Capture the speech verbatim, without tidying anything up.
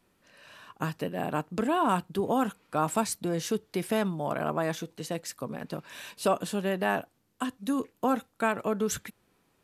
Att det där, att bra att du orkar fast du är sjuttiofem år, eller var jag sjuttiosex kommer jag inte ihåg. Så, så det där, att du orkar och du